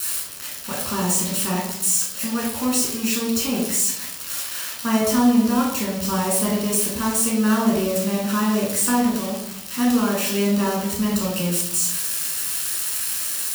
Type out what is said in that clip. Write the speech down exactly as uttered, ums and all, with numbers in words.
what class it affects, and what course it usually takes. My Italian doctor implies that it is the passing malady of men highly excitable and largely endowed with mental gifts.